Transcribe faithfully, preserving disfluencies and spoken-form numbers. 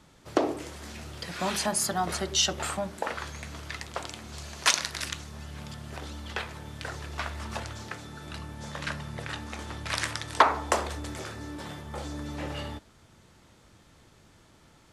Դե ոնց են սրանց հետ շփվում։